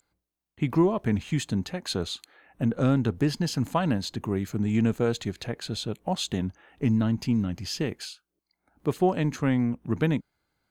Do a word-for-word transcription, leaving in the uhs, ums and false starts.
He grew up in Houston, Texas, and earned a business and finance degree from the University of Texas at Austin in nineteen ninety-six. Before entering rabbinic,